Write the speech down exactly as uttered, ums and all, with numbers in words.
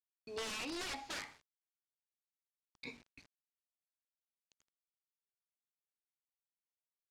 年夜饭。